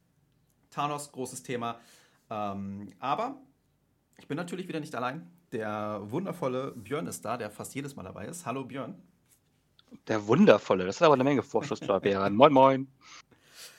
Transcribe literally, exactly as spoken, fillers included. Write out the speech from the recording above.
Thanos, großes Thema. Ähm, aber ich bin natürlich wieder nicht allein. Der wundervolle Björn ist da, der fast jedes Mal dabei ist. Hallo Björn. Der wundervolle, das ist aber eine Menge Vorschusslorbeeren. Moin, moin.